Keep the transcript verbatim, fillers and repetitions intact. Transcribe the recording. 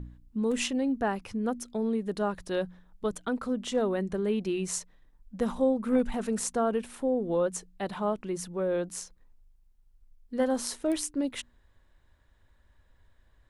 motioning back not only the doctor, but Uncle Joe and the ladies, the whole group having started forward at Hartley's words. "Let us first make sure